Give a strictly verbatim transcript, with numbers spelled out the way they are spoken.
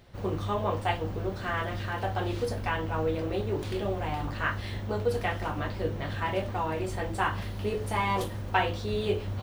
ขุนข้องหมองใจของคุณลูกค้านะคะแต่ตอนนี้ผู้จัดการเรายังไม่อยู่ที่โรงแรมค่ะเมื่อผู้จัดการกลับมาถึงนะคะเรียบร้อยดิฉันจะรีบแจ้งไปที่